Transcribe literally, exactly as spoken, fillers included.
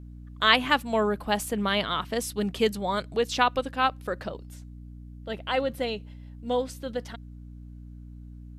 I have more requests in my office when kids want with Shop with a Cop for coats. Like, I would say most of the time